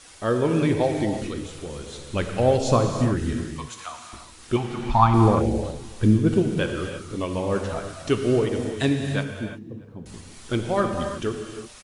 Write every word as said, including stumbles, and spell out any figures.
Our lonely halting place was, like all Siberian post houses, built of pine logs, and little better than a large hut, devoid of any vestige of comfort, and hardly dirt.